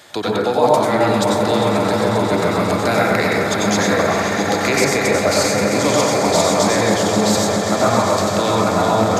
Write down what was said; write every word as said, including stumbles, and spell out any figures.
Tunnetut ovat viranomaisten toiminnat ja kulttuurin kannalta tärkeitä, se on selvä, mutta keskeistä tässä isossa kuvassa on se, että Suomessa nämä toiminnat